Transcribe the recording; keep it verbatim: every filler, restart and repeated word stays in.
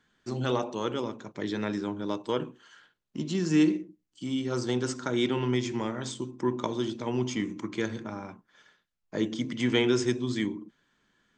um relatório, ela é capaz de analisar um relatório e dizer que as vendas caíram no mês de março por causa de tal motivo, porque a, a, a equipe de vendas reduziu.